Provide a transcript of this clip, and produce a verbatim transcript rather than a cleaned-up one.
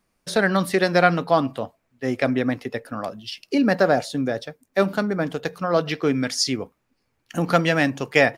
persone non si renderanno conto dei cambiamenti tecnologici. Il metaverso invece è un cambiamento tecnologico immersivo, è un cambiamento che